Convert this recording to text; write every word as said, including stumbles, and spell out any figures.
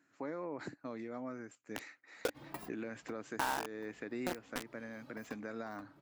fue o, o llevamos este nuestros este, cerillos ahí para, para encender la,